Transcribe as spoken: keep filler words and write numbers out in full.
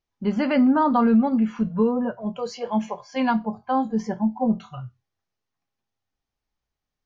Les événements dans le monde du football ont aussi renforcé l'importance de ces rencontres.